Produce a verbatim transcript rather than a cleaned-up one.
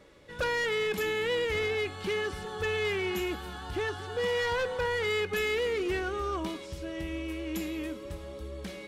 Baby, kiss me, kiss me and maybe you'll see